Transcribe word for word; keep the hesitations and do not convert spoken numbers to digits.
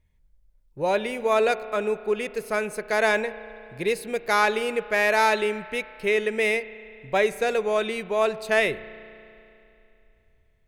वॉलीबॉलक अनुकूलित संस्करण ग्रीष्मकालीन पैरालिम्पिक खेलमे बैसल वॉलीबॉल छै।